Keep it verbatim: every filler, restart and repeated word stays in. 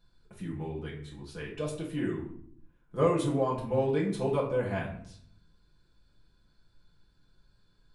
A few moldings, you will say. Just a few. Those who want moldings, hold up their hands.